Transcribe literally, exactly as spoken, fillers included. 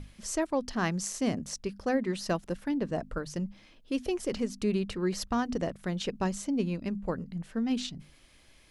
several times since declared yourself the friend of that person, he thinks it his duty to respond to that friendship by sending you important information.